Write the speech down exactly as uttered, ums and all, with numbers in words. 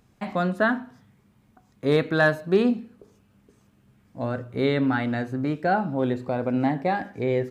कौन सा, ए plus B और ए माइनस बी का होल स्क्वायर बनना है क्या, ए